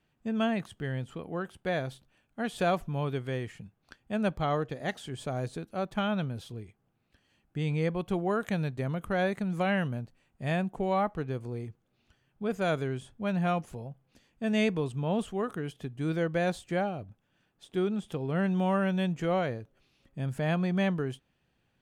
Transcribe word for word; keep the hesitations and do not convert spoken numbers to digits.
In my experience, what works best are self-motivation and the power to exercise it autonomously. Being able to work in a democratic environment and cooperatively with others when helpful enables most workers to do their best job, students to learn more and enjoy it, and family members